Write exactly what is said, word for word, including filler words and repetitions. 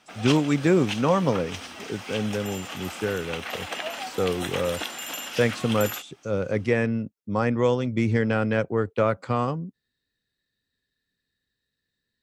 do what we do normally, and then we'll, we'll share it out there. So uh, thanks so much. Uh, again, Mindrolling, be here now network dot com.